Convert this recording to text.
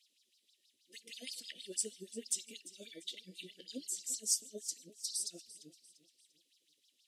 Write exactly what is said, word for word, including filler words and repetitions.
The guy thought he was a moving ticket large and made an unsuccessful attempt to stop them.